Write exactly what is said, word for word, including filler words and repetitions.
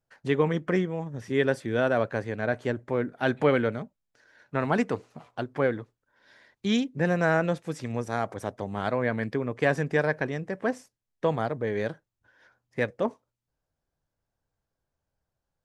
Llegó mi primo, así de la ciudad, a vacacionar aquí al pueblo, al pueblo, ¿no? Normalito, al pueblo. Y de la nada nos pusimos a, pues, a tomar, obviamente, uno que hace en tierra caliente, pues, tomar, beber, ¿cierto?